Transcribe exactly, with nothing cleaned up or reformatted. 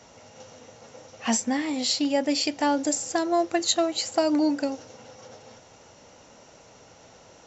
А знаешь, я досчитала до самого большого числа google